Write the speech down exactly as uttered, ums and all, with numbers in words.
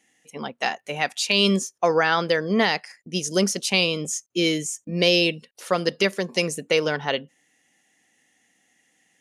anything like that. They have chains around their neck. These links of chains is made from the different things that they learn how to do.